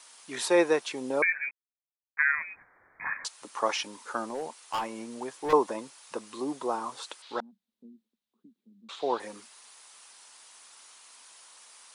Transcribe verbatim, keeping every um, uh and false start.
You say that you know the Prussian colonel, eyeing with loathing the blue-bloused rat before him.